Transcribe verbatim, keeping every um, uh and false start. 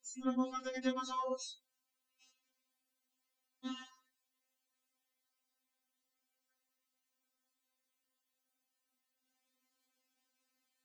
Si no más fuerte que te pasamos.